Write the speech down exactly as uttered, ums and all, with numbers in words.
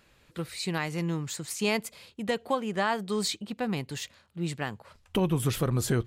profissionais em número suficiente e da qualidade dos equipamentos. Luís Branco. Todos os farmacêuticos